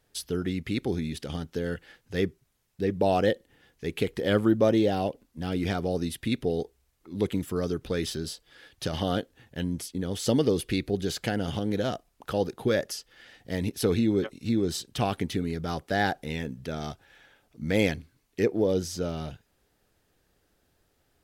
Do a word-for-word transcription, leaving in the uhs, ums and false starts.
thirty people who used to hunt there. They they bought it. They kicked everybody out. Now you have all these people looking for other places to hunt. And, you know, some of those people just kind of hung it up, called it quits. And so he was, he was talking to me about that. And, uh, man, it was, uh,